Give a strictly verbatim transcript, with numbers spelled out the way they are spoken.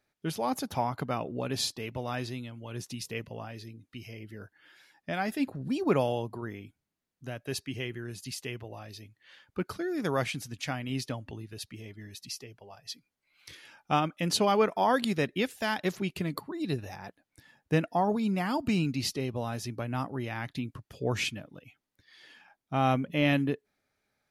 There's lots of talk about what is stabilizing and what is destabilizing behavior. And I think we would all agree that this behavior is destabilizing. But clearly the Russians and the Chinese don't believe this behavior is destabilizing. Um, and so I would argue that if that, if we can agree to that, then are we now being destabilizing by not reacting proportionately? Um, and